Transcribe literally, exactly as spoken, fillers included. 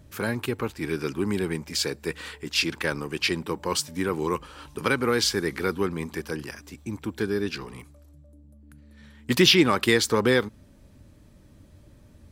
franchi a partire dal duemilaventisette e circa novecento posti di lavoro dovrebbero essere gradualmente tagliati in tutte le regioni. Il Ticino ha chiesto a Berna